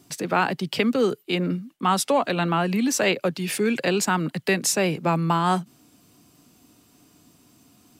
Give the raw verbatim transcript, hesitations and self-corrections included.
det var, at de kæmpede en meget stor eller en meget lille sag, og de følte alle sammen, at den sag var meget